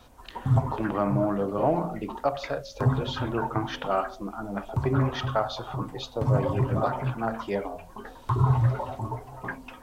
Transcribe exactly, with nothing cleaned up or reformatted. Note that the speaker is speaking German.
Combremont-le-Grand liegt abseits der größeren Durchgangsstraßen an einer Verbindungsstraße von Estavayer-le-Lac nach Thiérache.